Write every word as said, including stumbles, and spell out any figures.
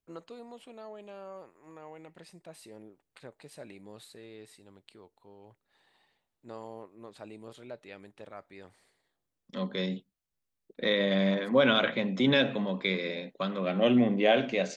No tuvimos una buena, una buena presentación. Creo que salimos, eh, si no me equivoco, no, no salimos relativamente rápido. Ok. Eh, bueno, Argentina como que cuando ganó el Mundial, que